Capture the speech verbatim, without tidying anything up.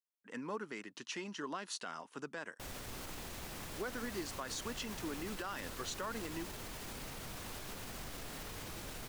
and motivated to change your lifestyle for the better. Whether it is by switching to a new diet or starting a new